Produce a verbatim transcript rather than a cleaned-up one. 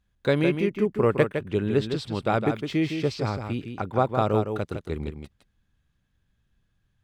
Committee to protect Journalists مُطٲبِق چھِ شےٚ صحافی اغوا کارو قتل کٔرمٕتۍ۔